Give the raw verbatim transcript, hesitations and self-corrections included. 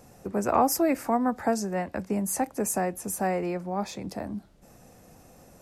He was also a former president of the Insecticide Society of Washington.